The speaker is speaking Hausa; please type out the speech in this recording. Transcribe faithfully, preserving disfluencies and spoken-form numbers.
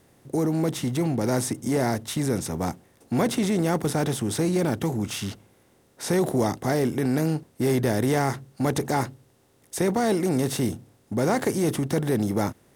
haƙorin macijin ba za su iya cizonsa ba. Macijin ya fusata sosai yana ta huci, sai kuwa fayil ɗin nan ya yi dariya matuƙa. Sai fayil ɗin ya ce, ba za ka iya cutar da ni ba,